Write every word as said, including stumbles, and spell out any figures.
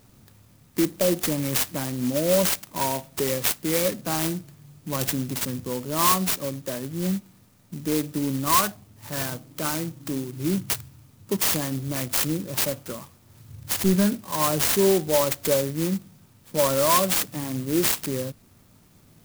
People can spend most of their spare time watching different programs on television. They do not have time to read books and magazines, et cetera. Students also watch television for hours and waste their